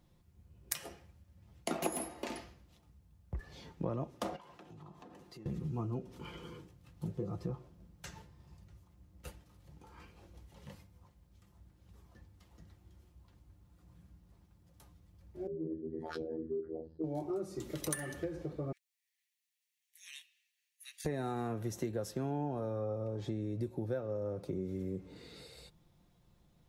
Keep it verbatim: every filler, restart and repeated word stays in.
Voilà, on va tirer le manon température. Restaurant un, c'est quatre-vingt-treize quatre-vingt. Après investigation, euh, j'ai découvert euh, que